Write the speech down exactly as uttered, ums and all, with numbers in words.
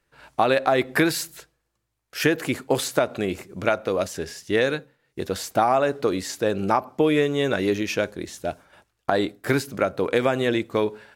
ale aj krst všetkých ostatných bratov a sestier, je to stále to isté napojenie na Ježiša Krista. Aj krst bratov evanjelikov